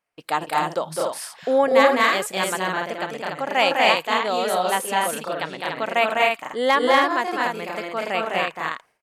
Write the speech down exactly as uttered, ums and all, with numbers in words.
Cartas dos. Una, Una es la matemáticamente correcta y dos, la psicológicamente correcta. La matemáticamente correcta